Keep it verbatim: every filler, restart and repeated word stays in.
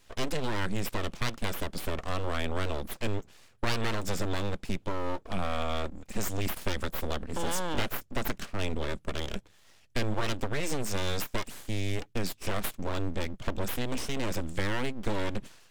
interviewer, he's done a podcast episode on Ryan Reynolds, and Ryan Reynolds is among the people, uh, his least favorite celebrities. Mm. That's, that's a kind way of putting it. And one of the reasons is that he is just one big publicity machine. He has a very good